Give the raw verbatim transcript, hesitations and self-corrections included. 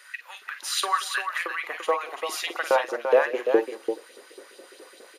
Open source and memory control can be synchronized and dynamic.